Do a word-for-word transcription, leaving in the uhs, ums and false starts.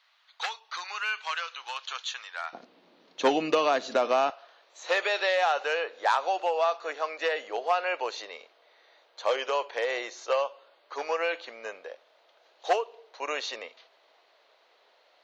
곧 그물을 버려두고 쫓으니라. 조금 더 가시다가 세베대의 아들 야고보와 그 형제 요한을 보시니 저희도 배에 있어 그물을 깁는데 곧 부르시니